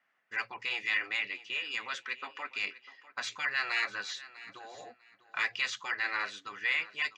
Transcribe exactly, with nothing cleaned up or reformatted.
Já coloquei em vermelho aqui e eu vou explicar o porquê. As coordenadas do U, aqui as coordenadas do V e aqui